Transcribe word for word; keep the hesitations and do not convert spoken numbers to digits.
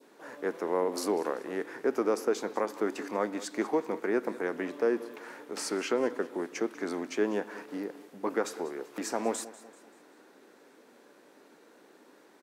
этого взора. И это достаточно простой технологический ход, но при этом приобретает совершенно какое-то четкое звучание и богословие. И само